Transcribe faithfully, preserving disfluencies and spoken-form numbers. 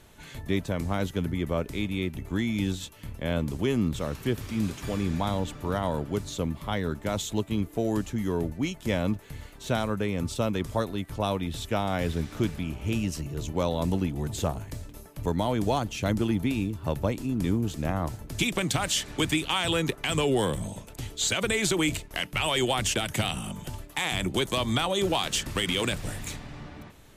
Daytime high is going to be about eighty-eight degrees, and the winds are fifteen to twenty miles per hour with some higher gusts. Looking forward to your weekend. Saturday and Sunday, partly cloudy skies and could be hazy as well on the leeward side. For Maui Watch, I'm Billy V, Hawaii News Now. Keep in touch with the island and the world. Seven days a week at Maui Watch dot com and with the Maui Watch Radio Network.